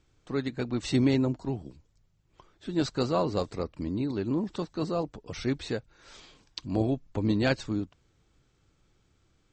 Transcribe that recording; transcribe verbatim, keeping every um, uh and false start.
вроде как бы в семейном кругу. Сегодня сказал, завтра отменил. Или, ну, что сказал, ошибся. Могу поменять свою